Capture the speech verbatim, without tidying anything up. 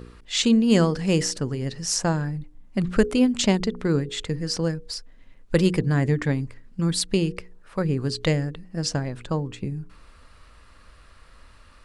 She kneeled hastily at his side and put the enchanted brewage to his lips, but he could neither drink nor speak, for he was dead, as I have told you.